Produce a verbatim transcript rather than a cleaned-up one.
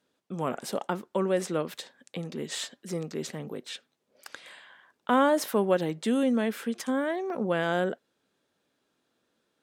Voilà, so I've always loved English, the English language. As for what I do in my free time, well,